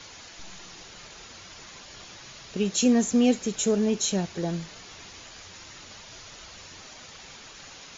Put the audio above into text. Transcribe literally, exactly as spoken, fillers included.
Причина смерти Черный Чаплин.